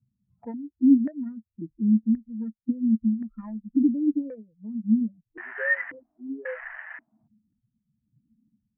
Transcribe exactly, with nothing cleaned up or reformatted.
como um demate. Enquanto você entra no house. Tudo bem, Tê? Bom dia. Tudo bem, bom dia.